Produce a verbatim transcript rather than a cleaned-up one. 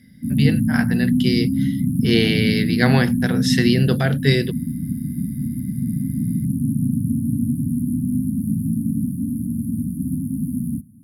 también a tener que, eh, digamos, estar cediendo parte de tu...